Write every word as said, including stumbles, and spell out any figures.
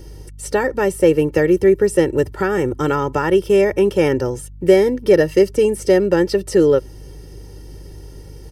Start by saving thirty-three percent with Prime on all body care and candles. Then get a fifteen stem bunch of tulips.